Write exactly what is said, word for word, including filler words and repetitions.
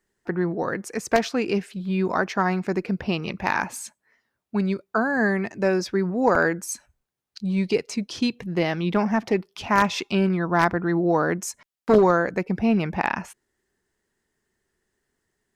rewards, especially if you are trying for the companion pass. When you earn those rewards, you get to keep them. You don't have to cash in your rapid rewards for the companion pass.